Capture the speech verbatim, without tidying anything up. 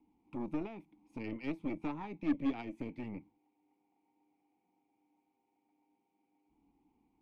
To the left, same as with the high D P I setting.